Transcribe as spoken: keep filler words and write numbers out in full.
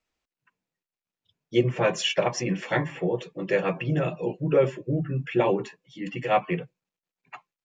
Jedenfalls starb sie in Frankfurt und der Rabbiner Rudolf Ruben Plaut hielt die Grabrede.